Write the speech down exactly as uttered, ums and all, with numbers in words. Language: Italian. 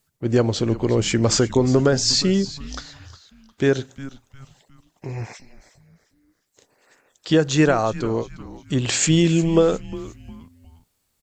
Vediamo se lo conosci, ma secondo me sì, per chi ha girato il film